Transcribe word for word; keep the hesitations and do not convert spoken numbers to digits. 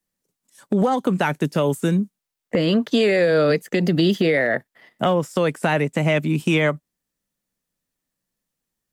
Welcome, Doctor Tolson. Thank you. It's good to be here. Oh, so excited to have you here.